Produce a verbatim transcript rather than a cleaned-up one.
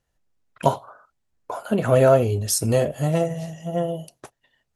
あ、かなり早いですね。ええ。